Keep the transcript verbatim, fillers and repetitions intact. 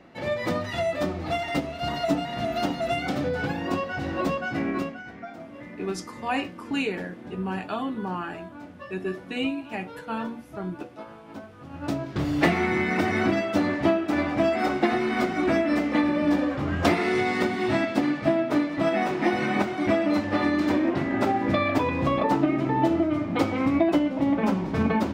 It was quite clear in my own mind that the thing had come from the